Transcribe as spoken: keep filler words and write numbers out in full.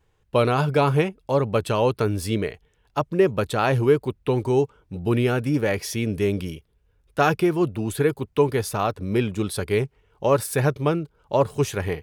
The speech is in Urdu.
پناہ گاہیں اور بچاؤ تنظیمیں اپنے بچائے ہوئے کتوں کو بنیادی ویکسین دیں گی تاکہ وہ دوسرے کتوں کے ساتھ مل جل سکیں اور صحت مند اور خوش رہیں۔